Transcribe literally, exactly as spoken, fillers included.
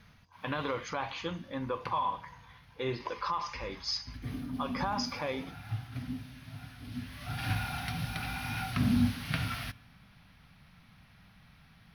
Another attraction in the park is the cascades. A cascade